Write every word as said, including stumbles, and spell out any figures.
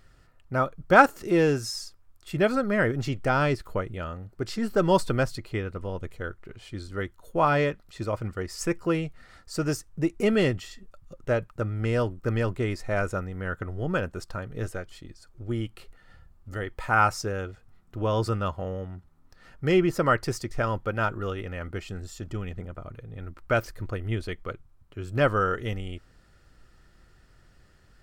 Now, Beth is, she never doesn't marry, and she dies quite young, but she's the most domesticated of all the characters. She's very quiet. She's often very sickly. So this the image that the male the male gaze has on the American woman at this time is that she's weak, very passive, dwells in the home, maybe some artistic talent, but not really any ambitions to do anything about it. And Beth can play music, but there's never any